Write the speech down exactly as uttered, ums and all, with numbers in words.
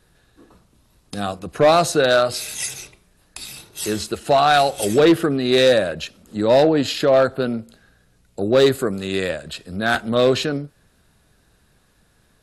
Now, the process is to file away from the edge. You always sharpen away from the edge. In that motion,